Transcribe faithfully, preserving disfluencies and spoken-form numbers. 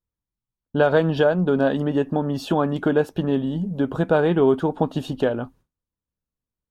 La reine Jeanne donna immédiatement mission à Nicola Spinelli de préparer le retour pontifical.